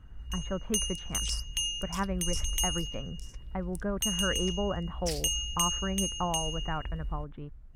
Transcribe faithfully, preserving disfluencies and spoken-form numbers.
I shall take the chance, but having risked everything, I will go to her able and whole, offering it all without an apology.